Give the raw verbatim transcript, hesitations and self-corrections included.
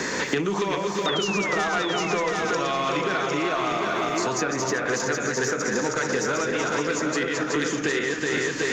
Jednoducho, takto sa správajú títo liberáli a socialisti a kresťanskí demokrati, zelení a progresívci, ktorí sú tej